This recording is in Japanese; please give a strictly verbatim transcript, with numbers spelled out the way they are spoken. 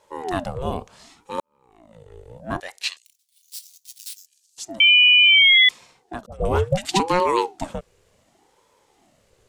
などをまだなんかワンピクチャーギャラリーって